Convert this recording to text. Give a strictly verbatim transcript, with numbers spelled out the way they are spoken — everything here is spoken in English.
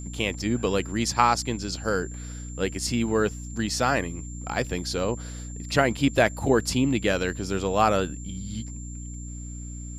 can't do. But like Reese Hoskins is hurt. Like, is he worth re-signing? I think so. Try and keep that core team together because there's a lot of